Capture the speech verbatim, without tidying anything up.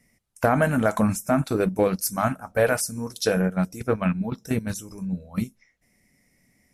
Tamen la konstanto de Boltzmann aperas nur ĉe relative malmultaj mezurunuoj.